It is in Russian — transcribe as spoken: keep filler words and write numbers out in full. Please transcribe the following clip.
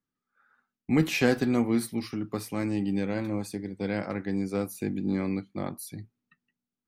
Мы тщательно выслушали послание Генерального секретаря Организации Объединенных Наций.